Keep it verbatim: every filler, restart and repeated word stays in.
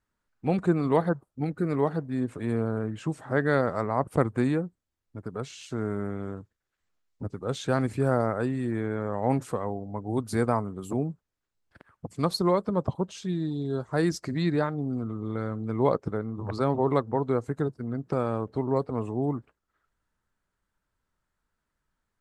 ممكن الواحد ممكن الواحد يف- ي- يشوف حاجة ألعاب فردية، ما تبقاش ما تبقاش يعني فيها أي عنف أو مجهود زيادة عن اللزوم، وفي نفس الوقت ما تاخدش حيز كبير يعني من ال... من الوقت، لأن زي ما بقول لك برضه هي فكرة إن أنت طول الوقت مشغول.